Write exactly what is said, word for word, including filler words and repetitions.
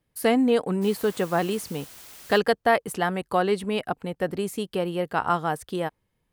سین نے انیس سو چوالیس میں کلکتہ اسلامک کالج میں اپنے تدریسی کیریئر کا آغاز کیا ۔